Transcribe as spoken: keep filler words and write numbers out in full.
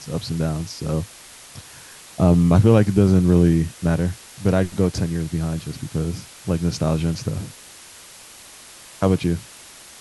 ups and downs. So um, I feel like it doesn't really matter, but I'd go ten years behind just because, like, nostalgia and stuff. How about you?